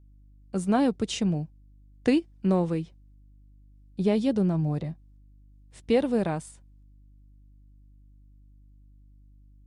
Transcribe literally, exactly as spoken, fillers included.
Знаю почему. Ты новый. Я еду на море. В первый раз.